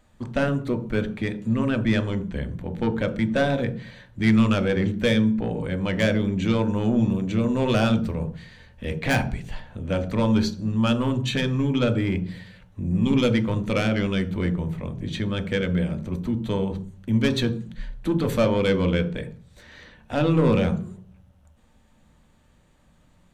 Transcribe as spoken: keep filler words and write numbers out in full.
soltanto perché non abbiamo il tempo. Può capitare di non avere il tempo e magari un giorno uno, un giorno l'altro, eh, capita, d'altronde, ma non c'è nulla di, nulla di contrario nei tuoi confronti, ci mancherebbe altro, tutto, invece tutto favorevole a te. Allora,